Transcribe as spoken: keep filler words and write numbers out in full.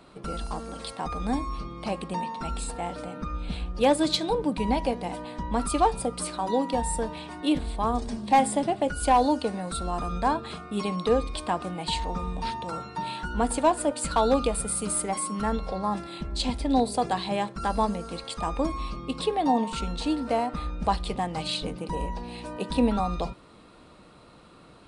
adlı kitabını təqdim etmək istərdim. Yazıcının bugünə qədər motivasiya psixologiyası, irfan, fəlsəfə və teologiya mövzularında iyirmi dörd kitabı nəşr olunmuşdur. Motivasiya psixologiyası silsiləsindən olan Çətin olsa da həyat davam edir kitabı iki min on üçüncü ildə Bakıda nəşr edilib. iki min on doqquz